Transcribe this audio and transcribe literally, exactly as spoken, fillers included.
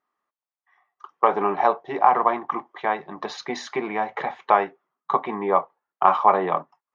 Roedden nhw'n helpu arwain grwpiau yn dysgu sgiliau crefftau, coginio a chwaraeon.